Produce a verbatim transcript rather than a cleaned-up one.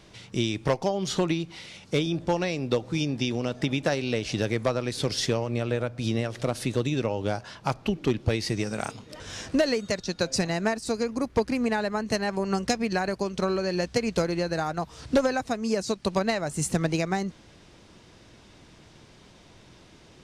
i proconsoli e imponendo quindi un'attività illecita che va dalle estorsioni alle rapine al traffico di droga a tutto il paese di Adrano. Nelle intercettazioni è emerso che il gruppo criminale manteneva un capillare controllo del territorio di Adrano, dove la famiglia sottoponeva sistematicamente